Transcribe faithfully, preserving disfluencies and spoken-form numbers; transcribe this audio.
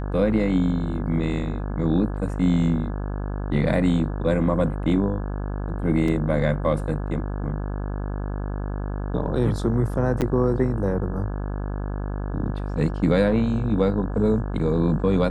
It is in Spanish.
historia y me, me gusta así llegar y jugar un mapa antiguo. Creo que es bacán para pasar el tiempo, weón. No, yo no soy muy fanático de Train, la verdad. Mucho. Sabes que igual a mí, igual concuerdo contigo, todo igual